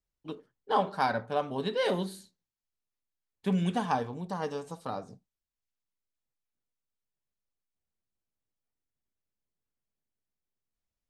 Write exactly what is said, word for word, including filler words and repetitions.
Do- Não, cara, pelo amor de Deus. Tenho muita raiva, muita raiva dessa frase.